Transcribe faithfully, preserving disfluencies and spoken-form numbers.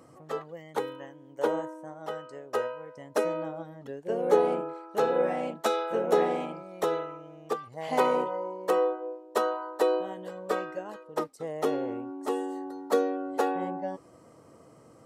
the wind and the thunder when we're dancing under the rain, the rain, the rain. Hey, I know we got what it takes.